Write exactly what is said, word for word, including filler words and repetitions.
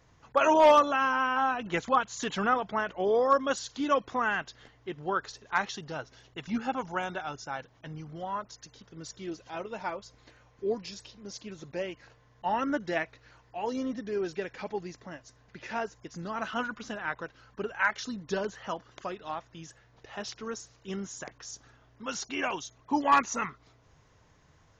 But voila! Guess what? Citronella plant or mosquito plant. It works. It actually does. If you have a veranda outside and you want to keep the mosquitoes out of the house or just keep mosquitoes at bay on the deck, all you need to do is get a couple of these plants, because it's not one hundred percent accurate, but it actually does help fight off these pestiferous insects. Mosquitoes! Who wants them?